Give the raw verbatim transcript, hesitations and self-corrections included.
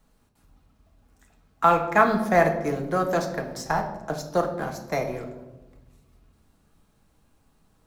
El camp fèrtil no descansat es torna estèril.